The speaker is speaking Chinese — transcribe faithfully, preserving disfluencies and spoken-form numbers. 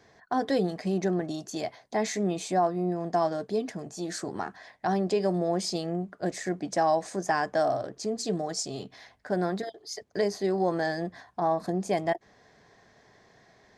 啊，对，你可以这么理解，但是你需要运用到的编程技术嘛，然后你这个模型呃是比较复杂的经济模型，可能就是类似于我们呃很简单。